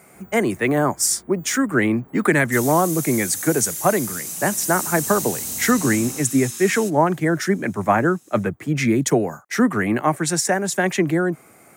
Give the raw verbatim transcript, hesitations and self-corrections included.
anything else. With TruGreen, you can have your lawn looking as good as a putting green. That's not hyperbole. TruGreen is the official lawn care treatment provider of the P G A Tour. TruGreen offers a satisfaction guarantee.